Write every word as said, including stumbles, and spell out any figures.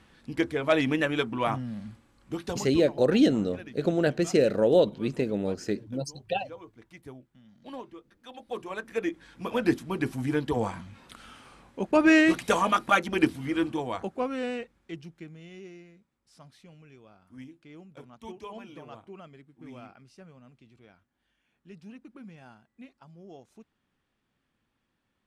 que, que vale, gloire. Mm. Seguía corriendo, es como una especie de robot, ¿viste? Como se, no se cae.